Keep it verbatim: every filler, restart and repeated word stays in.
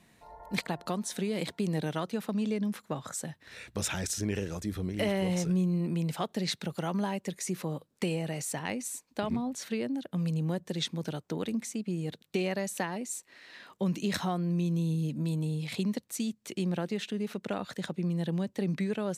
Ich glaube, ganz früh. Ich bin in einer Radiofamilie aufgewachsen. Was heisst das, in einer Radiofamilie aufgewachsen? Äh, mein, mein Vater war Programmleiter von D R S eins damals, mhm. früher. Und meine Mutter war Moderatorin bei D R S eins. Und ich habe meine, meine Kinderzeit im Radiostudio verbracht. Ich habe bei meiner Mutter im Büro ein